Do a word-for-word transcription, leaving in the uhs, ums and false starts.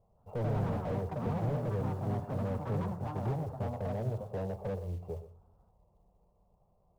Современное повествование реализуется на основе процедурных национальных планов развития.